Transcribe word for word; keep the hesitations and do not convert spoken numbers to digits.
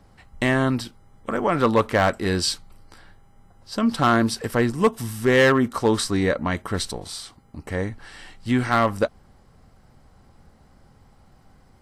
And what I wanted to look at is sometimes if I look very closely at my crystals, okay, you have the